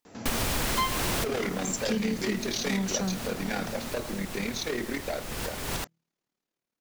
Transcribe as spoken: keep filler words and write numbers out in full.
Probabilmente invece sembra cittadinanza statunitense e britannica.